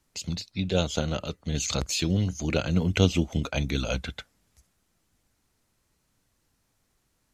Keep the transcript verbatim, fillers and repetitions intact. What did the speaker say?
Die Mitglieder seiner Administration wurde eine Untersuchung eingeleitet.